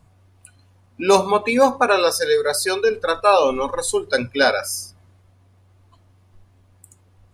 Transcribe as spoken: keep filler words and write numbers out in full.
Los motivos para la celebración del tratado no resultan claras.